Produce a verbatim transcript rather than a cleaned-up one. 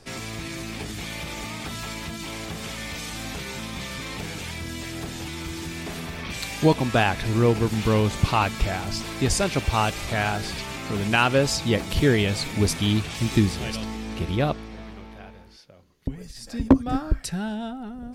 Welcome back to the Real Bourbon Bros podcast, the essential podcast for the novice yet curious whiskey enthusiast. Giddy up. I don't know what that is, so. Wasting my time.